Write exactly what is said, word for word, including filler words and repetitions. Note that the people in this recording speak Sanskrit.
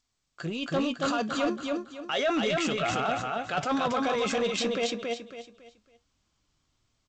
क्रीतं खाद्यम् अयं भिक्षुकः कथम् अवकरेषु निक्षिपे?